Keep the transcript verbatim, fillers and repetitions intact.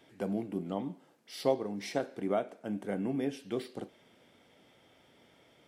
Damunt d'un nom s'obre un xat privat entre només dos participants.